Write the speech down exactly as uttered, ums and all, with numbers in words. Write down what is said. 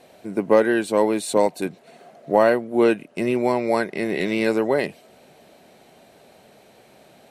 The butter is always salted. Why would anyone want it any other way?